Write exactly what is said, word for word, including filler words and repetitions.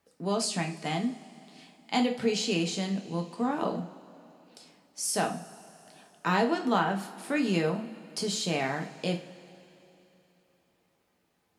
will strengthen and appreciation will grow. So, I would love for you to share if